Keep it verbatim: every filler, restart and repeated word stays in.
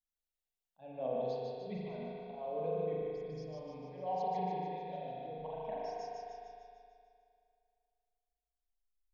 I don't know, just it'll be fun. Uh, we're definitely gonna be posting some. We're also gonna be doing uh, video podcasts.